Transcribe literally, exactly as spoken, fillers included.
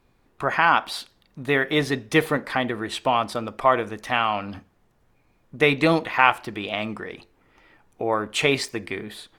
perhaps there is a different kind of response on the part of the town. They don't have to be angry or chase the goose.